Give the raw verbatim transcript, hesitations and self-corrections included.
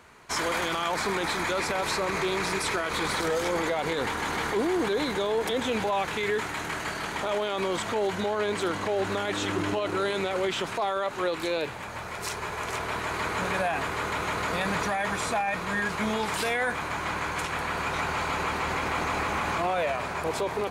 And I also mentioned does have some dings and scratches through it. What do we got here? Ooh, there you go, engine block heater. That way on those cold mornings or cold nights you can plug her in, that way she'll fire up real good. Look at that. And the driver's side rear duals there. Oh yeah, let's open up